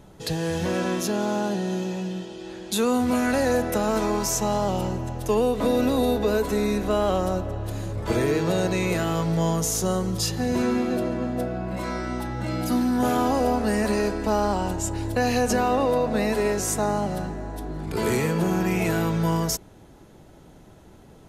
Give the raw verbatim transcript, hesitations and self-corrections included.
ठहर जाए जो मळे तारो साथ तो भूलू बधी बात प्रेमनी आ मौसम छे तुम आओ मेरे पास रह जाओ मेरे साथ प्रेमनी आ मौसम